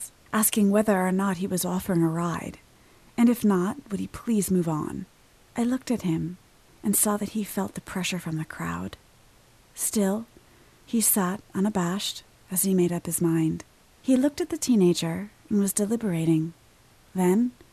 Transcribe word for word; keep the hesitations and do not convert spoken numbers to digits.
asking whether or not he was offering a ride, and if not, would he please move on. I looked at him and saw that he felt the pressure from the crowd. Still, he sat unabashed as he made up his mind. He looked at the teenager and was deliberating. Then,